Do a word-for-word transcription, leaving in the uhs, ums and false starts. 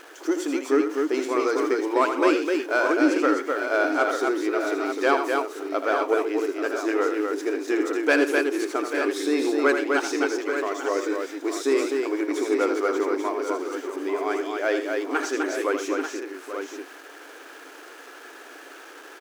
scrutiny group, he's one of those people like me, uh, who's very uh, absolutely and utterly doubtful about what it is that net zero is going to do to benefit this country. And we're seeing already massive energy price rises. We're seeing, and we're going to be talking about this later on, from the I E A, massive inflation.